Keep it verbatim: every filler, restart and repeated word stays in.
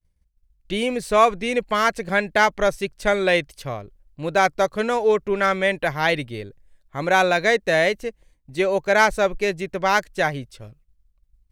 Team सब दिन पाँच घण्टा प्रशिक्षण लैत छल मुदा तखनो ओ टूर्नामेंट हारि गेल। हमरा लगैत अछि जे ओकरा सबकेँ जितबाक चाही छल।